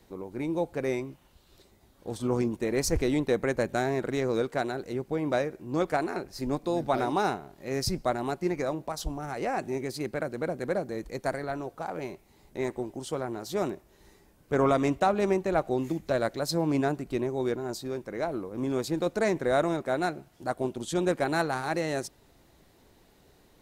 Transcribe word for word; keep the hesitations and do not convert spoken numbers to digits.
Los gringos creen, o los intereses que ellos interpretan están en riesgo del canal, ellos pueden invadir no el canal, sino todo el Panamá. País. Es decir, Panamá tiene que dar un paso más allá, tiene que decir, espérate, espérate, espérate, esta regla no cabe en el concurso de las naciones. Pero lamentablemente la conducta de la clase dominante y quienes gobiernan han sido entregarlo. En mil novecientos tres entregaron el canal, la construcción del canal, las áreas